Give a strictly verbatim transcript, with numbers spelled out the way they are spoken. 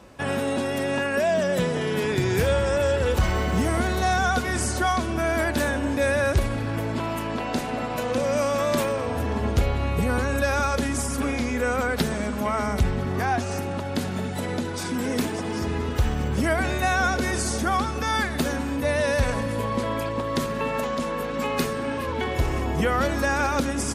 Your love is